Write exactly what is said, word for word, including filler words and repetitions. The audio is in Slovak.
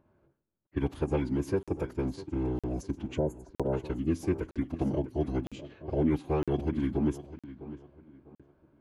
keď odchádzali z mesiaca, tak ten, vlastne tú časť, ktorá ťa vyniesie, tak ty potom od, odhodíš. A oni ho schválne odhodili do mesiaca.